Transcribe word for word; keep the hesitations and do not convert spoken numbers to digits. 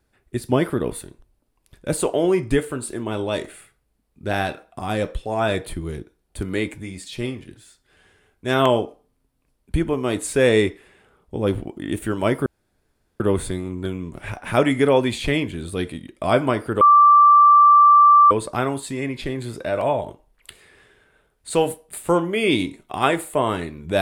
It's microdosing. That's the only difference in my life that I apply to it to make these changes. Now, people might say, well, like, if you're microdosing, then how do you get all these changes? Like, I've microdosed, I don't see any changes at all. So for me, I find that